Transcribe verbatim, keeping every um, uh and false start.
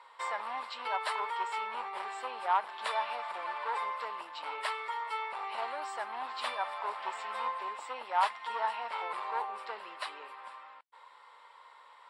समीर जी, आपको किसी ने दिल से याद किया है, फोन को उठा लीजिए। हेलो समीर जी, आपको किसी ने दिल से याद किया है, फोन को उठा लीजिए।